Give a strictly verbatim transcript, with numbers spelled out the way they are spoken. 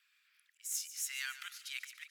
C'est un peu ce qui explique